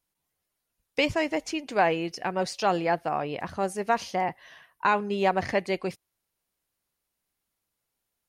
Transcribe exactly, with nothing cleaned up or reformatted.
Beth oeddet ti'n dweud am Awstralia ddoe, achos efallai awn ni am ychydig wythnosau.